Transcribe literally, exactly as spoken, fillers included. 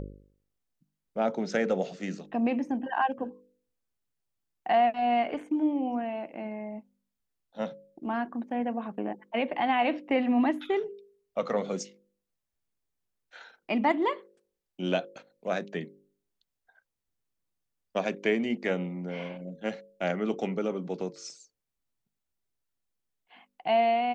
معكم سيد أبو حفيظة. كان بيلبس نضاره ارجل. آه اسمه آه ها. معكم سيد ابو حفيظه. عرف انا عرفت الممثل. أكرم حسني. البدله. لا، واحد تاني. واحد تاني كان آه، ها، هيعملوا قنبلة بالبطاطس. آه